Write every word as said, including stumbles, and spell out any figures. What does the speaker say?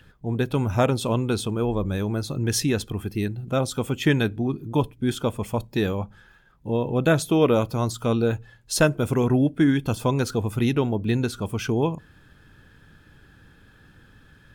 om dette om Herrens ande som er over meg, om en sånn Messias-profetien, der han skal forkynne et bo, godt budskap for fattige, og, og, og der står det at han skal sendt meg for å rope ut at fanget skal få fridom og blinde skal få se.